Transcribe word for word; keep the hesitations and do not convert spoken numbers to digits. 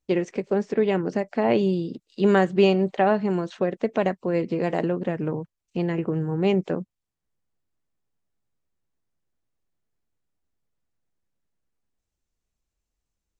Quiero es que construyamos acá y, y más bien trabajemos fuerte para poder llegar a lograrlo en algún momento.